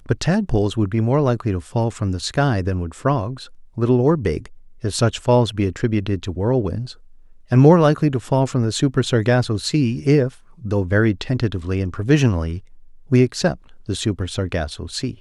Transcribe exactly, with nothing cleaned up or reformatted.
But tadpoles would be more likely to fall from the sky than would frogs, little or big, if such falls be attributed to whirlwinds, and more likely to fall from the Super Sargasso Sea if, though very tentatively and provisionally, we accept the Super Sargasso Sea.